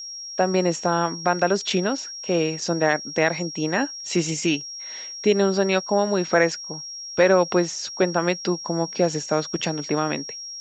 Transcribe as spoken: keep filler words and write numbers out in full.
También está Banda Los Chinos, que son de, Ar- de Argentina. Sí, sí, sí. Tiene un sonido como muy fresco. Pero pues cuéntame tú cómo que has estado escuchando últimamente.